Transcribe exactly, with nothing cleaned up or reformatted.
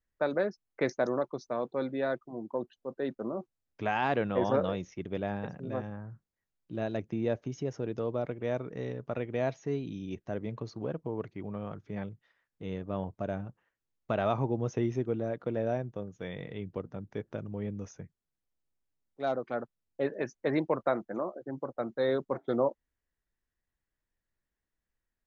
tal vez, que estar uno acostado todo el día como un couch potato, ¿no? Claro, no, Eso, no, y sirve la, eso es más. la, la, la actividad física sobre todo para recrear, eh, para recrearse y estar bien con su cuerpo, porque uno al final eh, vamos para, para abajo, como se dice con la, con la edad, entonces es importante estar moviéndose. Claro, claro. Es, es, es importante, ¿no? Es importante porque uno